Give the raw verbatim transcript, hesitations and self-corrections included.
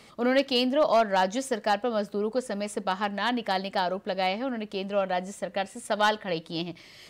उन्होंने केंद्र और राज्य सरकार पर मजदूरों को समय से बाहर ना निकालने का आरोप लगाया है। उन्होंने केंद्र और राज्य सरकार से सवाल खड़े किए हैं।